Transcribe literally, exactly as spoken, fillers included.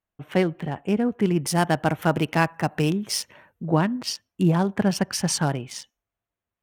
El feltre era utilitzada per fabricar capells, guants i altres accessoris.